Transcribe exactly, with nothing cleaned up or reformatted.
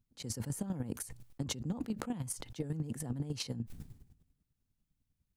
Chisophosarix, and should not be pressed during the examination.